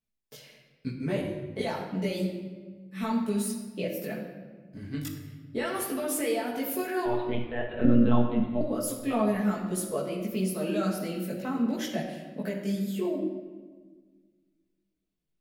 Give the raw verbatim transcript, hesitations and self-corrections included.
M- mig? Ja, dig. Hampus Hedström. Mm-hmm. Jag måste bara säga att i förra avsnittet hundraåttiotvå så klagade Hampus på att det inte finns någon lösning för tandborste och att det är jo